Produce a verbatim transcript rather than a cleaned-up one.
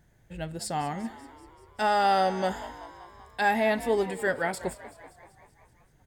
of the song. Um, a handful of different Rascal